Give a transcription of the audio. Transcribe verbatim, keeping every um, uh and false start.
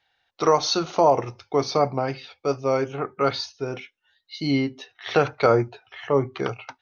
Dros y ffordd gwasanaeth byddai'r rhestr hyd llygaid Lloegr.